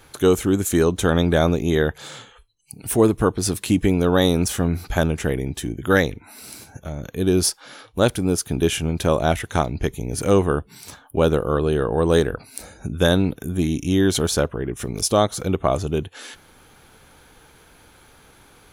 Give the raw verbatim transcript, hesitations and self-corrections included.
go through the field, turning down the ear for the purpose of keeping the rains from penetrating to the grain. Uh, it is left in this condition until after cotton picking is over, whether earlier or later. Then the ears are separated from the stalks and deposited